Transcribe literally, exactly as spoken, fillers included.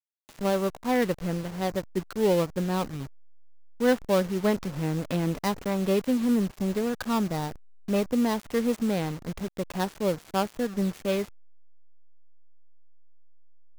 So I required of him the head of the ghoul of the mountain. Wherefore he went to him, and, after engaging him in singular combat, made the master his man, and took the castle of Sasa Dinses